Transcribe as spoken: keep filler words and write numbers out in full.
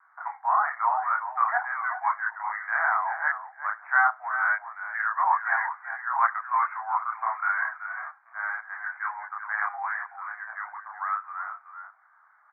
combine all that stuff into what you're doing now, like chaplain at Cedar Village. You're like a social worker some days, and, and you're dealing with the families, and then you're dealing with the residents.